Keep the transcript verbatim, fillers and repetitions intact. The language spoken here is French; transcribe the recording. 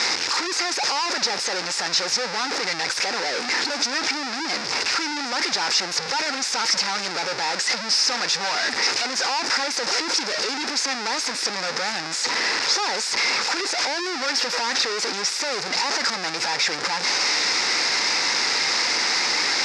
Cruise has all the jet-setting essentials you'll want for your next getaway, like European linen, premium luggage options, buttery soft Italian leather bags, and so much more. And it's all priced at fifty to eighty percent less than similar brands. Plus, Cruise only works for factories that use safe and ethical manufacturing practices.